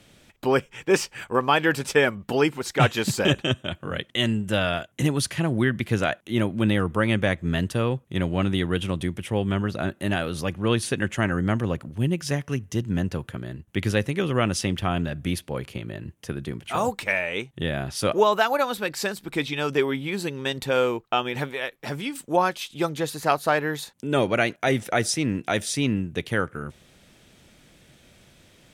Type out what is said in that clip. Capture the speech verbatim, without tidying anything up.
Ble- this reminder to Tim, believe what Scott just said. Right. And uh, and it was kind of weird because, I, you know, when they were bringing back Mento, you know, one of the original Doom Patrol members, I, and I was like really sitting there trying to remember, like, when exactly did Mento come in? Because I think it was around the same time that Beast Boy came in to the Doom Patrol. Okay. Yeah. So Well, that would almost make sense because, you know, they were using Mento. I mean, have, have you watched Young Justice Outsiders? No, but I, I've, I've seen I've seen the character.